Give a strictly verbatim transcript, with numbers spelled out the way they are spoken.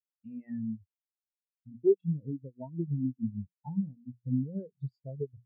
And unfortunately, the longer the movie went on, the more it just started to